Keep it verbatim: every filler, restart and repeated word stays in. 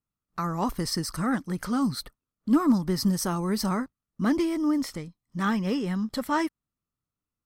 Our office is currently closed. Normal business hours are Monday and Wednesday, nine a.m. to five.